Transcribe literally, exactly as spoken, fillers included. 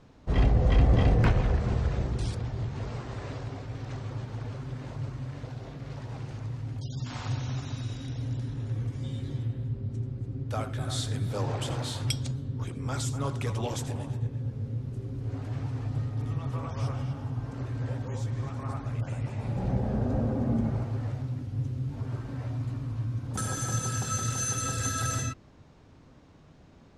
Darkness envelops us. We must not get lost in it.